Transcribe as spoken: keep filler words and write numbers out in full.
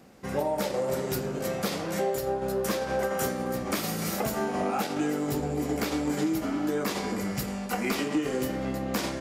I knew we'd never meet again.